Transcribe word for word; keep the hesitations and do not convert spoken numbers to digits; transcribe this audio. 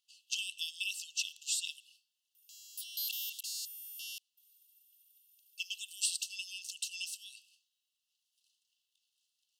Matthew chapter seven. Then look at verses twenty-one through twenty-three.